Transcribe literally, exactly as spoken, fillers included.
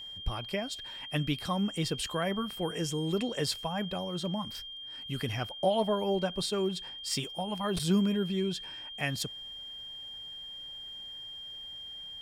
podcast and become a subscriber for as little as five dollars a month. You can have all of our old episodes, see all of our Zoom interviews, and support